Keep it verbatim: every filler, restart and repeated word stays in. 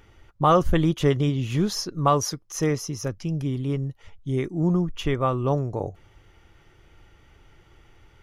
Malfeliĉe ni ĵus malsukcesis atingi lin je unu ĉevallongo.